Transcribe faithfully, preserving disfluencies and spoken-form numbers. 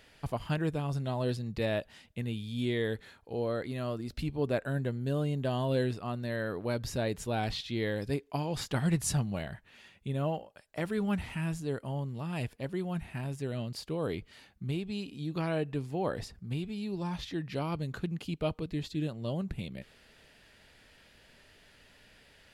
off one hundred thousand dollars in debt in a year, or, you know, these people that earned a million dollars on their websites last year, they all started somewhere. You know, everyone has their own life. Everyone has their own story. Maybe you got a divorce. Maybe you lost your job and couldn't keep up with your student loan payment.